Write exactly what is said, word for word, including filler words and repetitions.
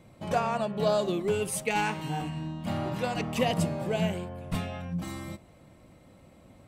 Gonna blow the roof sky high. We're gonna catch a break.